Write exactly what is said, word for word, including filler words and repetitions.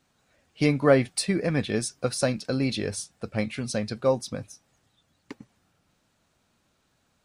He engraved two images of Saint Eligius, the patron saint of goldsmiths.